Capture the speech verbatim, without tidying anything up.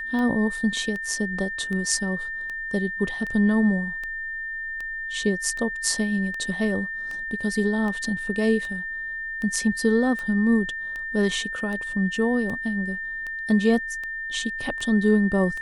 How often she had said that to herself, that it would happen no more. She had stopped saying it to Hale, because he laughed and forgave her, and seemed to love her mood, whether she cried from joy or anger, and yet she kept on doing both.